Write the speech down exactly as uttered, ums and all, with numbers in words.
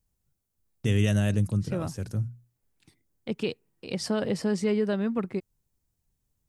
Deberían haberlo Sí, encontrado, va. ¿cierto? Es que eso, eso decía yo también porque